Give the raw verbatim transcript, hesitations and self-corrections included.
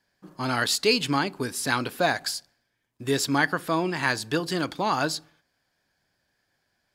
On our stage mic with sound effects, this microphone has built-in applause,